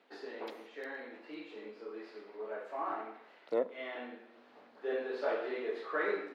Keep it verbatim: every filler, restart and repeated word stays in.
and sharing the teachings, at least of what I find, yeah. And then this idea gets crazy.